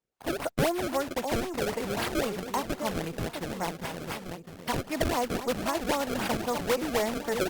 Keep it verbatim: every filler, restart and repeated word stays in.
It's the only way, the only way they will create an ethical manipulation practices. Help your pets with high-quality essentials will be wearing for the